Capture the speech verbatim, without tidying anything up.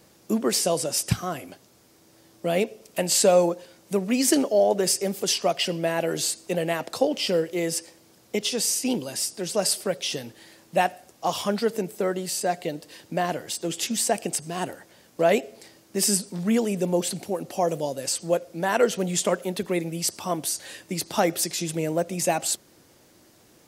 Uber sells us time, right? And so the reason all this infrastructure matters in an app culture is it's just seamless. There's less friction. That one hundredth and thirtieth second matters. Those two seconds matter, right? This is really the most important part of all this. What matters when you start integrating these pumps, these pipes, excuse me, and let these apps